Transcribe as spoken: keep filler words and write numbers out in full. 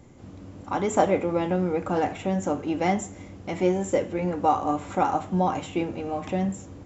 are they subject to random recollections of events and faces that bring about a flood of more extreme emotions